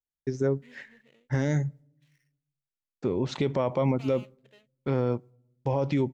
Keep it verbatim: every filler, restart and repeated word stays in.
ये सब हैं। तो उसके पापा मतलब अ, बहुत ही